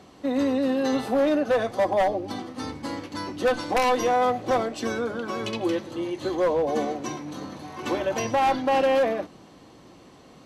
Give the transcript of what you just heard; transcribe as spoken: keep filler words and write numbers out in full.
Is when it left my home, just for a young puncher with need to roam. Well, I made my money